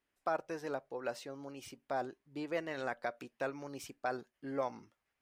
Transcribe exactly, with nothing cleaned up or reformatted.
Partes de la población municipal viven en la capital municipal, Lom.